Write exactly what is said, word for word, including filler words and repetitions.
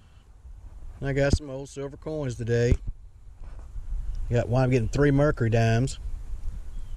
I got some old silver coins today. Got one, I'm getting three mercury dimes.